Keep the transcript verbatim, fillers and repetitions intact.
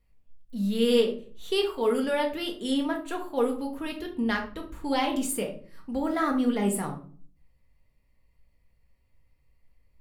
ইয়ে, সেই সৰু ল'ৰাটোৱে এইমাত্ৰ সৰু পুখুৰীটোত নাকটো ফুৱাই দিছে। ব'লা আমি ওলাই যাওঁ।